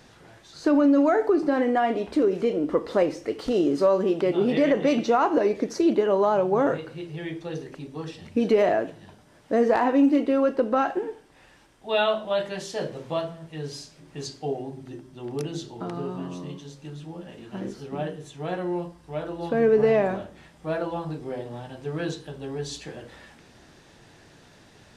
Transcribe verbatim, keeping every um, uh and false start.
So when the work was done in ninety-two, he didn't replace the keys. All he did, no, he, he did a big he, job, though. You could see he did a lot of work. He, he replaced the key bushing. He did. Yeah. Is that having to do with the button? Well, like I said, the button is is old. The, the wood is old. Oh. Eventually, it just gives way. You know, it's right. It's right along. Right along. It's right the over there. Line, right along the grain line, and there is and there is stretch.